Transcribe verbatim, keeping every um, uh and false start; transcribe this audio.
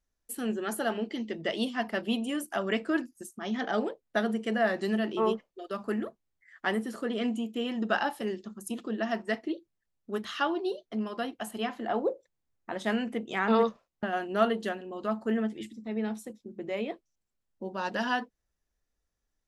lessons مثلا ممكن تبدأيها كفيديوز او ريكورد تسمعيها الاول، تاخدي كده جنرال ايديا اه. الموضوع كله، بعدين تدخلي ان ديتيلد بقى في التفاصيل كلها تذاكري، وتحاولي الموضوع يبقى سريع في الاول علشان تبقي عندك اه. نوليدج عن الموضوع كله، ما تبقيش بتتعبي نفسك في البداية، وبعدها